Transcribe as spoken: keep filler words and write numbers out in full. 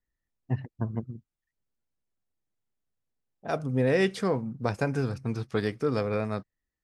Ah, pues mira, he hecho bastantes, bastantes proyectos, la verdad no